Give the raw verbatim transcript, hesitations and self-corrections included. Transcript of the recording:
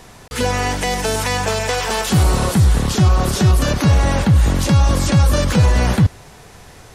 Charles, Charles, Charles Leclerc, Charles, Charles Leclerc.